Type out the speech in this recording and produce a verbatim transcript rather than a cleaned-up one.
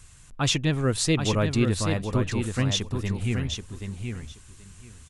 I should never have said what I did if I had thought your friendship within hearing.